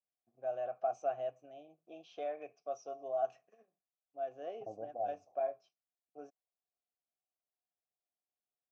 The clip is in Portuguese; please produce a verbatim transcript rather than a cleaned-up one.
A galera passa reto e nem enxerga que tu passou do lado. Mas é É isso, né? verdade. Faz parte.